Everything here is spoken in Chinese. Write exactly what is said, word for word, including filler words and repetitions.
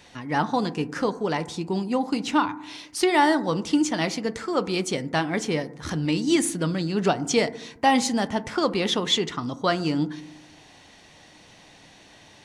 啊，然后呢，给客户来提供优惠券。虽然我们听起来是个特别简单而且很没意思的这么一个软件，但是呢，它特别受市场的欢迎。